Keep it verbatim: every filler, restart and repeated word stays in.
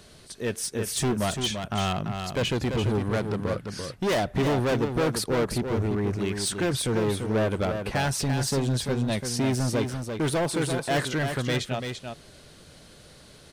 It's, it's it's too much, too much. Um, um, especially people especially who've read the book. the book. Yeah, people yeah, who've read the books, read the books or people who read leaked scripts, or they've read about casting decisions for the next seasons. Like, there's all sorts of extra information out